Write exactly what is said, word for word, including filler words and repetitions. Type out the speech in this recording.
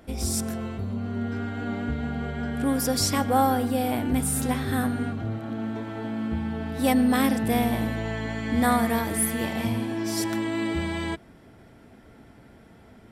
عشق روز و شبای مثل هم، یه مرد ناراضی عشق.